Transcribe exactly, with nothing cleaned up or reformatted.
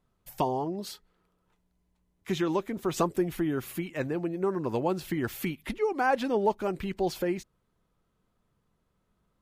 thongs because you're looking for something for your feet, and then when you no no no the ones for your feet. Could you imagine the look on people's face?